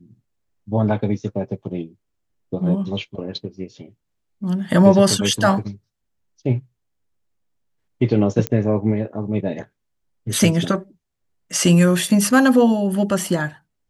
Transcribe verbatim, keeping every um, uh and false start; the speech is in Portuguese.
vou andar com a bicicleta por aí, pela- Boa. pelas florestas e assim. Olha, é uma Depois boa aproveito um sugestão. bocadinho. Sim. E tu não sei se tens alguma, alguma ideia este fim Sim, de eu semana. estou. Sim, eu este fim de semana vou, vou passear.